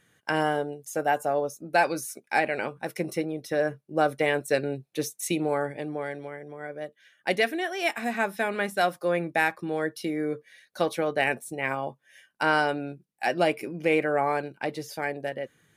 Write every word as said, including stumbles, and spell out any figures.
Um, so that's always, that was, I don't know, I've continued to love dance and just see more and more and more and more of it. I definitely have found myself going back more to cultural dance now. Um, like later on, I just find that it,